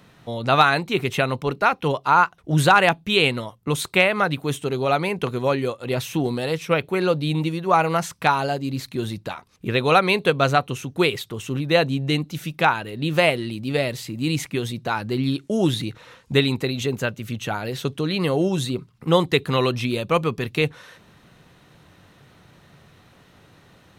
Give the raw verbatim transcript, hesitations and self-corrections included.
davanti e che ci hanno portato a usare appieno lo schema di questo regolamento che voglio riassumere, cioè quello di individuare una scala di rischiosità. Il regolamento è basato su questo, sull'idea di identificare livelli diversi di rischiosità degli usi dell'intelligenza artificiale. Sottolineo usi, non tecnologie, proprio perché